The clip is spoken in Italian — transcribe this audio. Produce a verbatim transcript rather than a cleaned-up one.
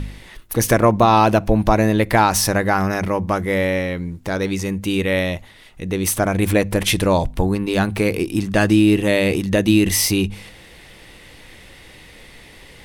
Questa è roba da pompare nelle casse, raga, non è roba che te la devi sentire e devi stare a rifletterci troppo. Quindi anche il da dire, il da dirsi